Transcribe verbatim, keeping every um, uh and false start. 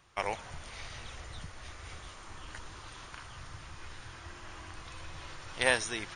Claro. Er ist lieb.